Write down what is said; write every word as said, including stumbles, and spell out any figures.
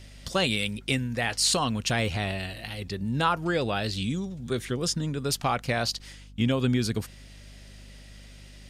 playing in that song, which I had I did not realize. You, if you're listening to this podcast, you know the music of